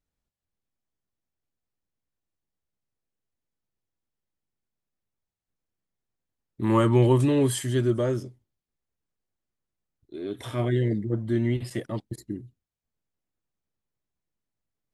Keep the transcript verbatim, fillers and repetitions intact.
Ouais, bon, revenons au sujet de base. Euh, travailler en boîte de nuit, c'est impossible.